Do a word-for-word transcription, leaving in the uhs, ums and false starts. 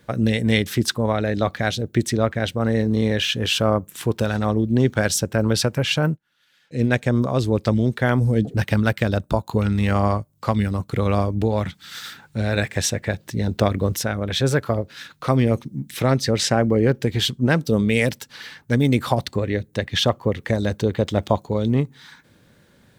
Né- négy fickóval egy lakás, egy pici lakásban élni, és, és a fotelen aludni, persze természetesen. Én nekem az volt a munkám, hogy nekem le kellett pakolni a kamionokról a bor rekeszeket ilyen targoncával, és ezek a kamionok Franciaországból jöttek, és nem tudom miért, de mindig hatkor jöttek, és akkor kellett őket lepakolni.